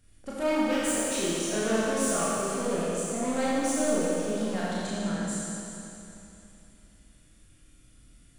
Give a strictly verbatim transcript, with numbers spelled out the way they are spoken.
The four weeks of chews are roughly solved with fillets, then they ripen slowly, taking up to two months.